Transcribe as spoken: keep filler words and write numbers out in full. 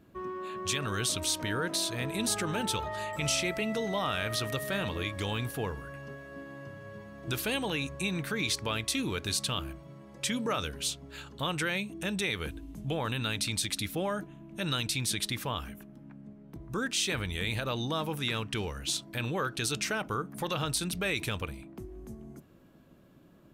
generous of spirits and instrumental in shaping the lives of the family going forward. The family increased by two at this time, two brothers, Andre and David, born in nineteen sixty-four and nineteen sixty-five. Bert Chevenier had a love of the outdoors and worked as a trapper for the Hudson's Bay Company.